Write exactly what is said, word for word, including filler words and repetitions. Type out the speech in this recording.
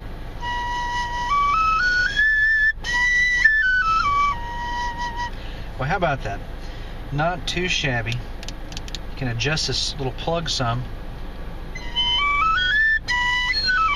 Well, how about that? Not too shabby. You can adjust this little plug some.